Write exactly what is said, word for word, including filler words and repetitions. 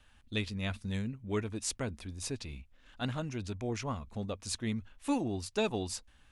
Late in the afternoon, word of it spread through the city, and hundreds of bourgeois called up to scream, "Fools! Devils!"